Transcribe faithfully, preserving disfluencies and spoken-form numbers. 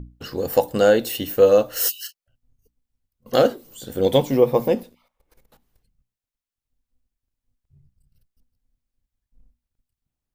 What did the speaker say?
Je joue à Fortnite, FIFA. Ah ouais? Ça fait longtemps que tu joues à Fortnite?